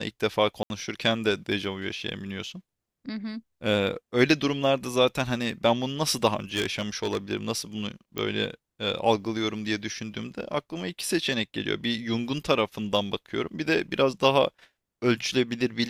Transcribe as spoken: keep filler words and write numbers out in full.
ilk defa konuşurken de dejavu yaşayabiliyorsun. Hı hı. Ee, öyle durumlarda zaten hani ben bunu nasıl daha önce yaşamış olabilirim, nasıl bunu böyle e, algılıyorum diye düşündüğümde aklıma iki seçenek geliyor. Bir Jung'un tarafından bakıyorum, bir de biraz daha ölçülebilir,